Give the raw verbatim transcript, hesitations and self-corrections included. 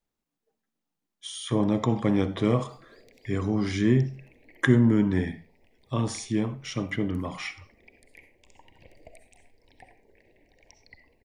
Son accompagnateur est Roger Quemener, ancien champion de marche.